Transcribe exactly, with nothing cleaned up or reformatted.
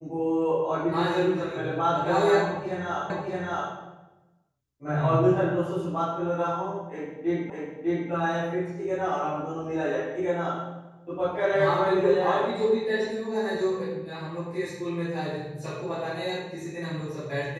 उनको और भी हाँ, ज़रूर दोस्तों से ज़रूर। पहले बात कर बताओ लिया यार। हूँ, ठीक है ना ठीक है ना? मैं और हुँ। भी सारे दोस्तों से बात कर ले रहा हूँ, एक ट्रिप एक ट्रिप का है फिक्स ठीक है ना? और हम दोनों मिला जाए, ठीक है ना? तो पक्का रहेगा कि हाँ, भाई मिला बिल्कुल और जाए? भी जो भी टच में होगा ना जो अ, हम लोग के स्कूल में था ज सबको बताना यार किसी दिन हम लोग सब बैठते